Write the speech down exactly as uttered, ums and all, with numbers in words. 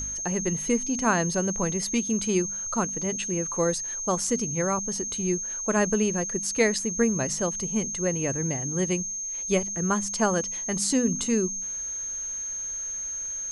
I have been fifty times on the point of speaking to you, confidentially of course, while sitting here opposite to you, what I believe I could scarcely bring myself to hint to any other man living. Yet I must tell it, and soon too.